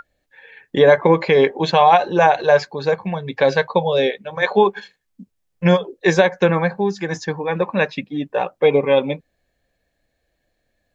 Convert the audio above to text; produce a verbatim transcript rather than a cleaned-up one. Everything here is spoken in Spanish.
Y era como que usaba la, la excusa como en mi casa como de, no me ju no, exacto, no me juzguen, estoy jugando con la chiquita, pero realmente